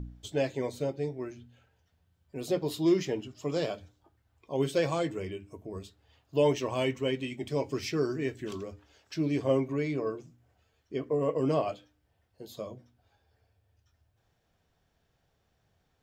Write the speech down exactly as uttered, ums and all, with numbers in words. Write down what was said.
snacking on something, we're, you know, simple solutions for that. Always stay hydrated, of course. As long as you're hydrated, you can tell for sure if you're uh, truly hungry or, or or not. And so